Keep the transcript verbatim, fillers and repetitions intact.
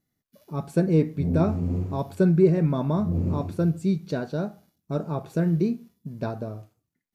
Option A पिता, option B है मामा, option C चाचा और ऑप्शन डी दादा।